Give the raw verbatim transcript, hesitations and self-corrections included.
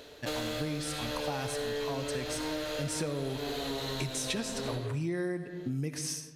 on race, on class, on politics. And so it's just a weird mix